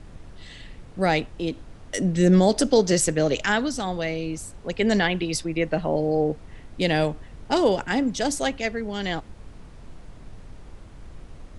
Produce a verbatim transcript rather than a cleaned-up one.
Right. It the multiple disability. I was always like in the nineties, we did the whole, you know, oh, I'm just like everyone else.